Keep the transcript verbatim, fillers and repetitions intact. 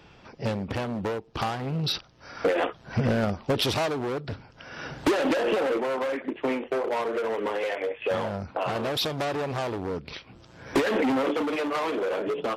in Pembroke Pines. Yeah. Yeah, which is Hollywood. Yeah, definitely. We're right between Fort Lauderdale and Miami. So yeah. uh, I know somebody in Hollywood. Yeah, you know somebody in Hollywood. I'm just not